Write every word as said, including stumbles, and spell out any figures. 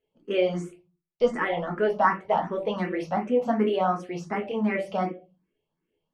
is just, I don't know, goes back to that whole thing of respecting somebody else, respecting their schedule,